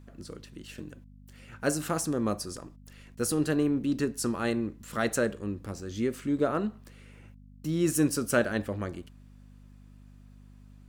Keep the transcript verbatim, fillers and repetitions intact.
sollte, wie ich finde. Also fassen wir mal zusammen. Das Unternehmen bietet zum einen Freizeit- und Passagierflüge an. Die sind zurzeit einfach mal gegeben.